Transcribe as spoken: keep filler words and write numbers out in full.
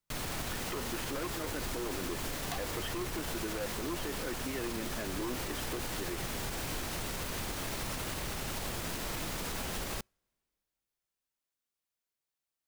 Tot besluit nog het volgende. Het verschil tussen de werkloosheidsuitkeringen en loon is te gering.